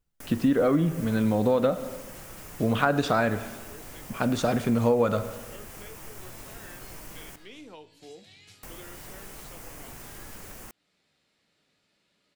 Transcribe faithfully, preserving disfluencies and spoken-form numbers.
كتير قوي من الموضوع ده ومحدش عارف محدش عارف ان هو ده.